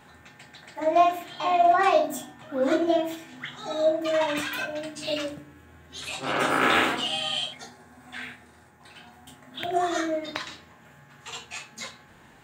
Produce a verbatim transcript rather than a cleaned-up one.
Left and right. Hmm? Left and right. And